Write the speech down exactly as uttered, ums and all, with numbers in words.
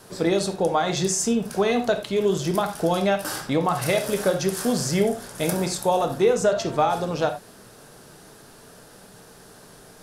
Preso com mais de cinquenta quilos de maconha e uma réplica de fuzil em uma escola desativada no Jardim.